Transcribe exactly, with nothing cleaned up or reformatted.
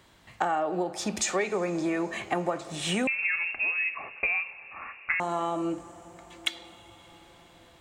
uh, will keep triggering you, and what you um,